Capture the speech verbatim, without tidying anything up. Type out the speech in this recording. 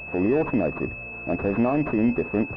The York United and has nineteen different